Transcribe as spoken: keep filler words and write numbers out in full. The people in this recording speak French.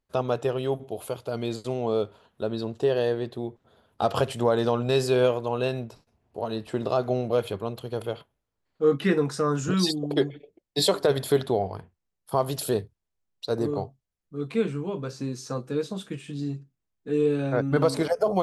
certains matériaux pour faire ta maison, euh, la maison de tes rêves et tout. Après, tu dois aller dans le Nether, dans l'End, pour aller tuer le dragon. Bref, il y a plein de trucs à faire. Ok, donc c'est un Mais jeu C'est sûr que, où... c'est sûr que t'as vite fait le tour en vrai. Enfin, vite fait. Ça Oh, dépend. ok, je vois, bah c'est c'est intéressant ce que tu dis. Et Ouais. Mais parce euh, que j'adore, moi,